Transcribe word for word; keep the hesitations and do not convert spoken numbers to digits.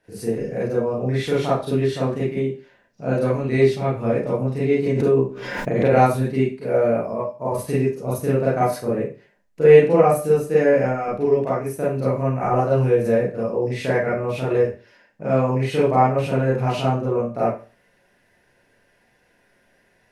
যে যেমন উনিশশো সাতচল্লিশ সাল থেকেই যখন দেশ ভাগ হয় তখন থেকেই কিন্তু একটা রাজনৈতিক অস্থিরতা কাজ করে। তো এরপর আস্তে আস্তে পুরো পাকিস্তান যখন আলাদা হয়ে যায় তো উনিশশো একান্ন সালে উনিশশো বায়ান্ন সালের ভাষা আন্দোলন, তার